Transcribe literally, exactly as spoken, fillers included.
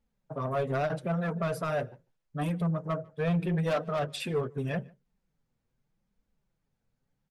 तो हवाई जहाज करने को पैसा है, नहीं तो मतलब ट्रेन की भी यात्रा अच्छी होती है।